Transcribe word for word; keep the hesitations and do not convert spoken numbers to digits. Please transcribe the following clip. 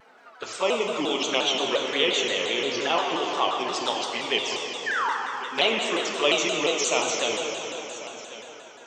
The Flaming Gorge National Recreation Area is an outdoor park that is not to be missed. Named for its blazing red sandstone.